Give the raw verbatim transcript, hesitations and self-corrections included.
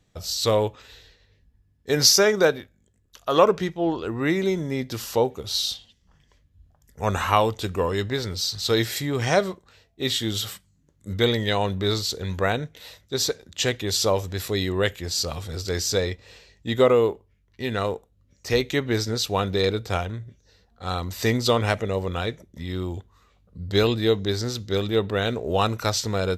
So in saying that, a lot of people really need to focus on how to grow your business. So if you have issues building your own business and brand, just check yourself before you wreck yourself, as they say. You got to, you know, take your business one day at a time. Um, things don't happen overnight. You build your business, build your brand, one customer at a